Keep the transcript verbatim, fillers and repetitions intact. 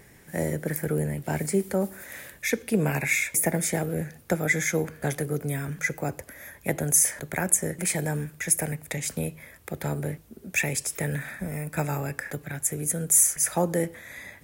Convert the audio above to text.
preferuję najbardziej, to szybki marsz. Staram się, aby towarzyszył każdego dnia. Na przykład jadąc do pracy, wysiadam przystanek wcześniej po to, aby przejść ten kawałek do pracy. Widząc schody,